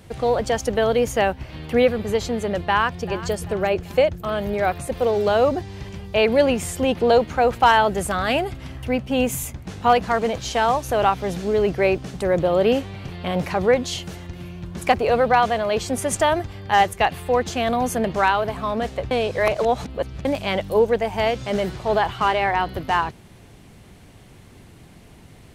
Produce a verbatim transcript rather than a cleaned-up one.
Adjustability, so three different positions in the back to get just the right fit on your occipital lobe. A really sleek, low-profile design. Three-piece polycarbonate shell, so it offers really great durability and coverage. It's got the overbrow ventilation system. Uh, it's got four channels in the brow of the helmet that air will within and over the head, and then pull that hot air out the back.